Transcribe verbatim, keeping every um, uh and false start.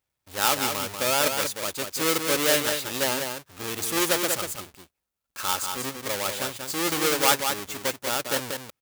ह्या विमानतळार बसपाचे चड पर्याय नाशिल्ल्यान गैरसोय जाता सामकी, खास करून प्रवाशांक चड वेळ वाट घेवची पडटा तेन्ना.